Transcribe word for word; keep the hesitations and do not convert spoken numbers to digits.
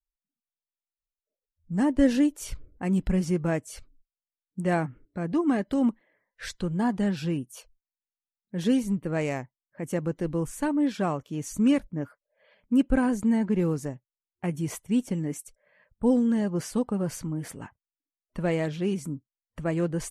Надо жить, а не прозябать. Да, подумай о том, что надо жить. Жизнь твоя, хотя бы ты был самый жалкий из смертных, не праздная греза, а действительность, полная высокого смысла. Твоя жизнь, твое достояние.